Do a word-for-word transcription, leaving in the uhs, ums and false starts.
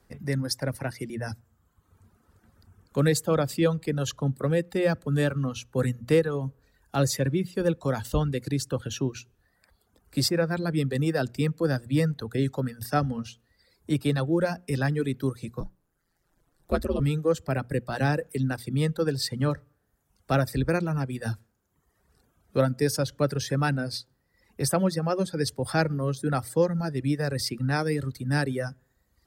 de nuestra fragilidad. Con esta oración que nos compromete a ponernos por entero al servicio del corazón de Cristo Jesús, quisiera dar la bienvenida al tiempo de Adviento que hoy comenzamos y que inaugura el año litúrgico. Cuatro domingos para preparar el nacimiento del Señor, para celebrar la Navidad. Durante esas cuatro semanas estamos llamados a despojarnos de una forma de vida resignada y rutinaria